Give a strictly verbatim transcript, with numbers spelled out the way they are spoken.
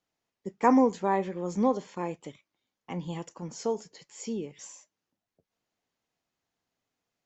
The camel-driver was not a fighter, and he had consulted with seers.